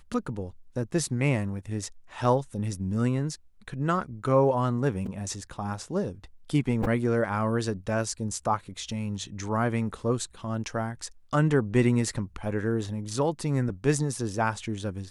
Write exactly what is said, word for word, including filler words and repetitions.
inexplicable that this man with his health and his millions could not go on living as his class lived, keeping regular hours at desk and stock exchange, driving close contracts, underbidding his competitors, and exulting in the business disasters of his